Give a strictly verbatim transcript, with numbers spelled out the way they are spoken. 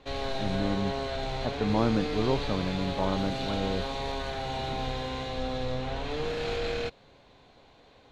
And then at the moment we're also in an environment where